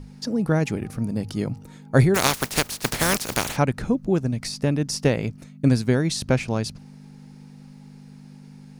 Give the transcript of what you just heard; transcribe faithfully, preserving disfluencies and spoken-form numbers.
recently graduated from the N I C U, are here to offer tips to parents about how to cope with an extended stay in this very specialized